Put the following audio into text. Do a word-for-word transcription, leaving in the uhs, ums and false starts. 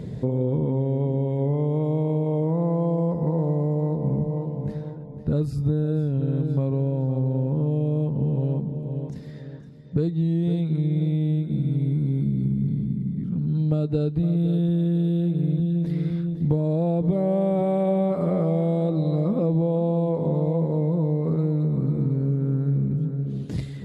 دست مرا بگیر مددی باب الهوائج